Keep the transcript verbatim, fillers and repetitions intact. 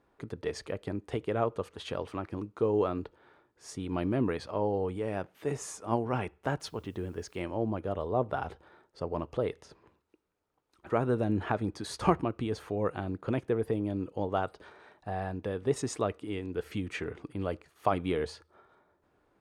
at the disk, I can take it out of the shelf and I can go and see my memories. Oh yeah, this, oh right, that's what you do in this game. Oh my god, I love that. So I want to play it. Rather than having to start my P S four and connect everything and all that. And uh, this is like in the future, in like five years.